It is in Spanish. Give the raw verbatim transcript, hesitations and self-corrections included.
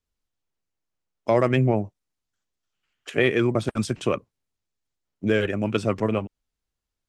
Ahora mismo, che, educación sexual. Deberíamos empezar por lo